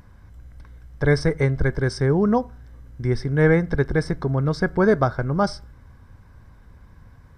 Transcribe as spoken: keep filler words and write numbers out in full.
trece entre trece, uno. diecinueve entre trece, como no se puede, baja nomás.